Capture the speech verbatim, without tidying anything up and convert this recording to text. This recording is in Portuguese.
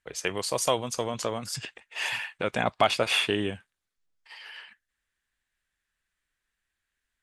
Isso aí vou só salvando, salvando, salvando. Já tem a pasta cheia.